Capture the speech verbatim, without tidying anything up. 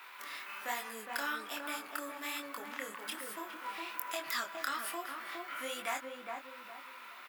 Và người con em đang cưu mang cũng được chúc phúc. Em thật có phúc vì đã